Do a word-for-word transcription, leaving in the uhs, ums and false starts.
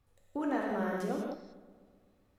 Un armadio.